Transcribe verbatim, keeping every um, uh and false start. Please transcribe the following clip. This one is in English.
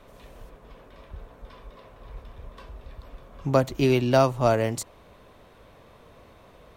But you will love her and